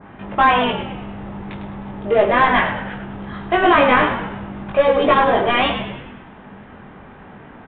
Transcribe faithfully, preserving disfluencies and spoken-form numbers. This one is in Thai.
ไปเดือนหน้าน่ะไม่เป็นไรนะแกมีดาวเหนือไง